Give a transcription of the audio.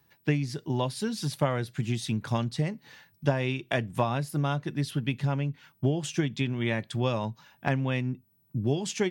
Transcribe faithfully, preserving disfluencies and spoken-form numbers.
these losses as far as producing content. They advised the market this would be coming. Wall Street didn't react well. And when Wall Street